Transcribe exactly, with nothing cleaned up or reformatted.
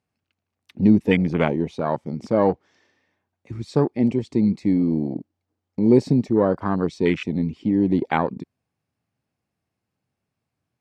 new things about yourself. And so it was so interesting to listen to our conversation and hear the out